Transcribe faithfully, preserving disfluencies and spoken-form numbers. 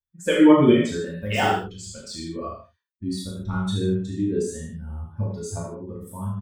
Thanks to everyone who answered, and thanks to Yeah. the participants who uh, who spent the time to to do this and uh, helped us have a little bit of fun.